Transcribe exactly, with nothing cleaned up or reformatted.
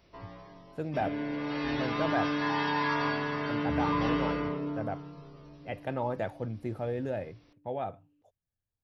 ซึ่งแบบมันก็แบบมันกระดาษน้อยหน่อยแต่แบบแอดก็น้อยแต่คนซื้อเขาเรื่อยๆเพราะว่า